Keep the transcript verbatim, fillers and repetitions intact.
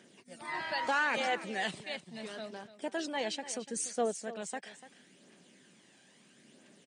Tak. Świetne. Świetne są. Katarzyna Jasiak, sołtys Sołectwa Klasak.